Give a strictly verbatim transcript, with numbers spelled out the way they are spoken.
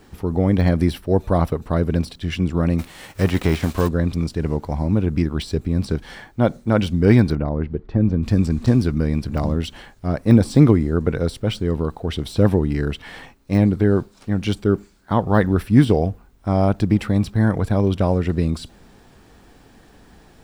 If we're going to have these for-profit private institutions running education programs in the state of Oklahoma, to be the recipients of not not just millions of dollars, but tens and tens and tens of millions of dollars uh, in a single year, but especially over a course of several years, and their you know just their outright refusal uh, to be transparent with how those dollars are being spent.